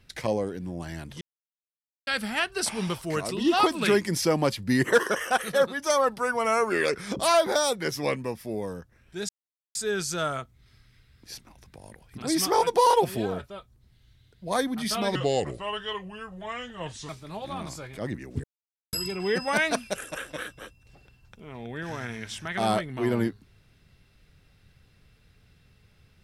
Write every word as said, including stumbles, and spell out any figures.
color in the land. I've had this one before. It's God, you lovely. You quit drinking so much beer. Every time I bring one over, you're like, I've had this one before. This is... Uh, you smell the bottle. What do you smell the bottle for? Yeah, I thought, Why would you smell the got, bottle? I thought I got a weird wang or something. Hold on oh, a second. I'll give you a weird Ever get a weird wang? Oh, weird wang. Smack it uh, the thing, we don't even...